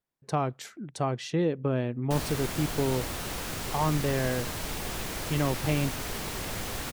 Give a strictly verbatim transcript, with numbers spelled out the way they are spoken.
talk tr- talk shit, but most of the people on there, you know, paying